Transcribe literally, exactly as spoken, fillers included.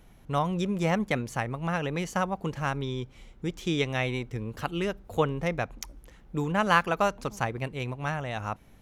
น้องยิ้มแย้มแจ่มใสมากๆเลยไม่ทราบว่าคุณทามีวิธียังไงถึงคัดเลือกคนให้แบบดูน่ารักแล้วก็สดใสเป็นกันเองมากๆเลยอะครับ